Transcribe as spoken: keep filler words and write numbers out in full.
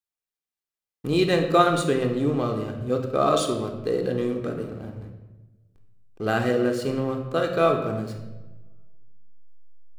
niiden kansojen jumalia, jotka asuvat teidän ympärillänne, lähellä sinua tai kaukana.